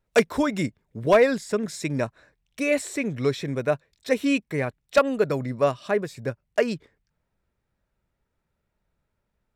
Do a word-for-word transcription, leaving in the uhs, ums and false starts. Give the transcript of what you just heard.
ꯑꯩꯈꯣꯏꯒꯤ ꯋꯥꯌꯦꯜꯁꯪꯁꯤꯡꯅ ꯀꯦꯁꯁꯤꯡ ꯂꯣꯏꯁꯤꯟꯕꯗ ꯆꯍꯤ ꯀꯌꯥ ꯆꯪꯒꯗꯧꯔꯤꯕ ꯍꯥꯏꯕꯁꯤꯗ ꯑꯩ